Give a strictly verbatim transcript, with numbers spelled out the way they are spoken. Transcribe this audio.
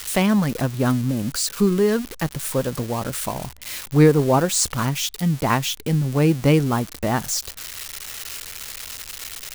family of young minks who lived at the foot of the waterfall, where the water splashed and dashed in the way they liked best.